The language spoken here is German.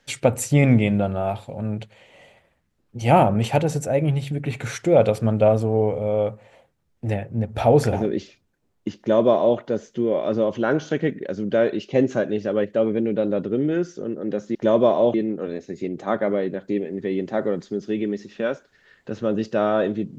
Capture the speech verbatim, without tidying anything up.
spazieren gehen danach. Und ja, mich hat das jetzt eigentlich nicht wirklich gestört, dass man da so äh, eine, eine Pause Also hat. ich, ich glaube auch, dass du, also auf Langstrecke, also da, ich kenne es halt nicht, aber ich glaube, wenn du dann da drin bist und, und dass ich glaube auch jeden, oder jetzt nicht jeden Tag, aber je nachdem, entweder jeden Tag oder zumindest regelmäßig fährst, dass man sich da irgendwie